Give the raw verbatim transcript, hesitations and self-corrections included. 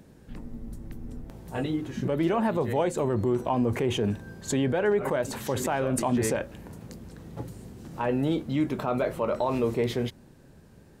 I need you to shoot. But we don't have a voiceover booth on location, so you better request for silence on the set. I need you to come back for the on location.